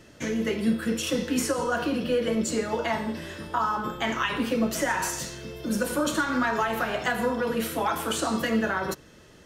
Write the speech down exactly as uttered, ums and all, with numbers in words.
that you could should be so lucky to get into, and um, and I became obsessed. It was the first time in my life I ever really fought for something that I was